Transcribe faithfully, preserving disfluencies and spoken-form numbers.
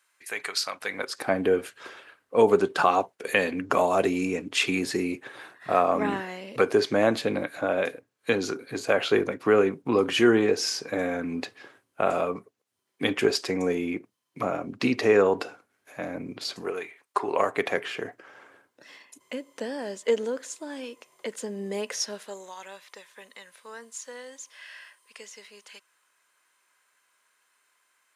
think of something that's kind of over the top and gaudy and cheesy. Um, right. But this mansion uh, is is actually like really luxurious and uh, interestingly um, detailed, and some really cool architecture. It does. It looks like it's a mix of a lot of different influences, because if you take